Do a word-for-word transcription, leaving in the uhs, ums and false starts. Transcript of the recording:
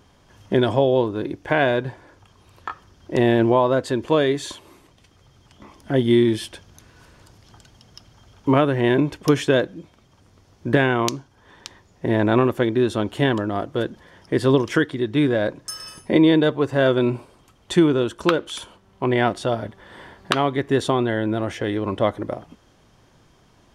in the hole of the pad. And while that's in place, I used my other hand to push that down. And I don't know if I can do this on camera or not, but it's a little tricky to do that. And you end up with having two of those clips on the outside. And I'll get this on there and then I'll show you what I'm talking about.